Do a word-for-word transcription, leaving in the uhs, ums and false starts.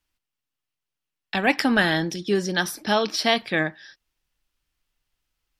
I recommend using a spell checker